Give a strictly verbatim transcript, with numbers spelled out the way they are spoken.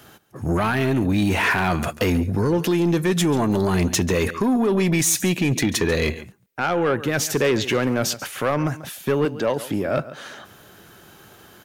Ryan, we have a worldly individual on the line today. Who will we be speaking to today? Our guest today is joining us from Philadelphia.